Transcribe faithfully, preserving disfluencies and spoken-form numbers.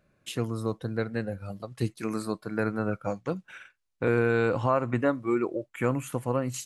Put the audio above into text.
Beş yıldızlı otellerinde de kaldım. Tek yıldızlı otellerinde de kaldım. Ee, harbiden böyle okyanusta falan iç